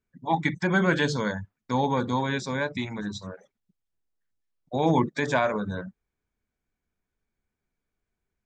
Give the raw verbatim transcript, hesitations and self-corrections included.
वो कितने भी बजे सोए? दो ब- दो बजे सोए या तीन बजे सोए? वो उठते चार बजे हैं।